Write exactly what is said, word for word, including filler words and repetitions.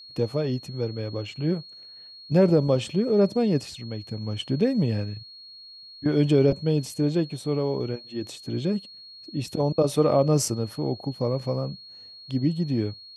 İlk defa eğitim vermeye başlıyor. Nereden başlıyor? Öğretmen yetiştirmekten başlıyor değil mi yani? Önce öğretmen yetiştirecek ki sonra o öğrenci yetiştirecek. İşte ondan sonra ana sınıfı, okul falan falan gibi gidiyor.